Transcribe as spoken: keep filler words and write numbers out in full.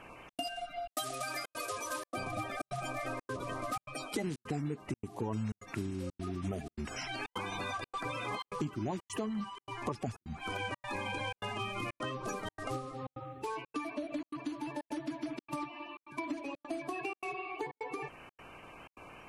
Και μετρικών του μέλλοντος. Ή τουλάχιστον προσπαθούμε.